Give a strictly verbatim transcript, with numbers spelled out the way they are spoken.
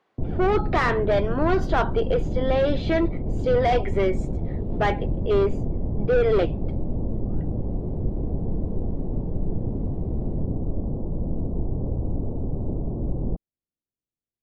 Fort Camden, most of the installation still exists, but is derelict.